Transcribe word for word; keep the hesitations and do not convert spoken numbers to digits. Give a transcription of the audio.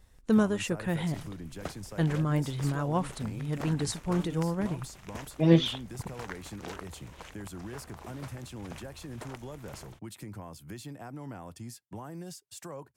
The mother shook her head and reminded him how often he had been disappointed already. Finish. Discoloration or itching. There's a risk of unintentional injection into a blood vessel, which can cause vision abnormalities, blindness, stroke,